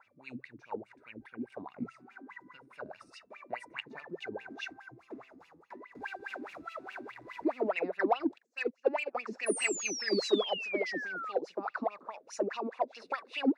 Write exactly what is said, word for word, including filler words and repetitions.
will contain twenty forms. The first was captured to watch. Well, well, everyone. So today we're just going to take you through some observations and thoughts about car crops and car crop destruction.